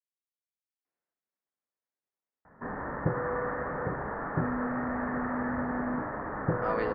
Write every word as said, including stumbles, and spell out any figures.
Ah oui.